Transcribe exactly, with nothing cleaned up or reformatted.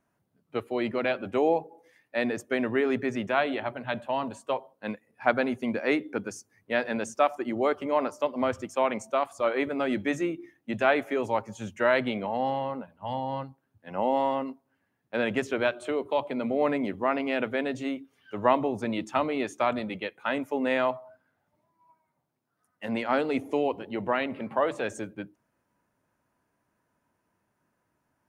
before you got out the door, and it's been a really busy day. You haven't had time to stop and have anything to eat, but this, yeah, and the stuff that you're working on, it's not the most exciting stuff. So even though you're busy, your day feels like it's just dragging on and on and on. And then it gets to about two o'clock in the morning, you're running out of energy. The rumbles in your tummy are starting to get painful now. And the only thought that your brain can process is that